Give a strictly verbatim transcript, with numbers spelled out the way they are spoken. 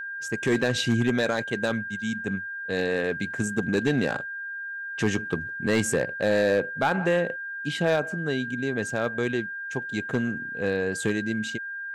işte köyden şehri merak eden biriydim. Ee, bir kızdım dedin ya. Çocuktum. Neyse. Ee, ben de iş hayatımla ilgili mesela böyle çok yakın e, söylediğim bir şey